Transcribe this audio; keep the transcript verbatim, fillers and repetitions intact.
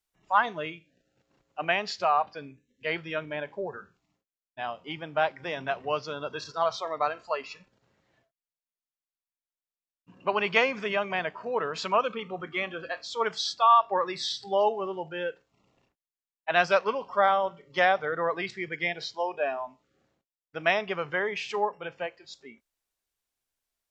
Finally, a man stopped and gave the young man a quarter. Now, even back then, that wasn't. This is not a sermon about inflation. But when he gave the young man a quarter, some other people began to sort of stop or at least slow a little bit. And as that little crowd gathered, or at least we began to slow down, the man gave a very short but effective speech.